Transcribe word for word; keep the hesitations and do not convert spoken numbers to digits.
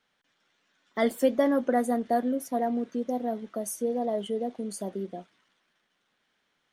El fet de no presentar-lo serà motiu de revocació de l'ajuda concedida.